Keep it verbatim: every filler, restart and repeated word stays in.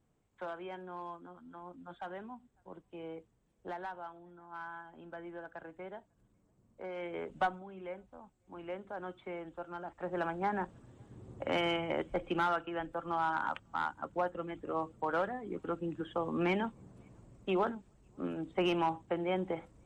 todavía no, no, no, no sabemos porque la lava aún no ha invadido la carretera. Eh, va muy lento, muy lento. Anoche, en torno a las tres de la mañana, eh, se estimaba que iba en torno a, a, a cuatro metros por hora, yo creo que incluso menos. Y bueno, mmm, seguimos pendientes.